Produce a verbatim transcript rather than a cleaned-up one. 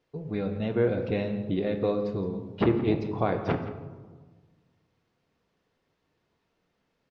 will never again be able to keep it quiet.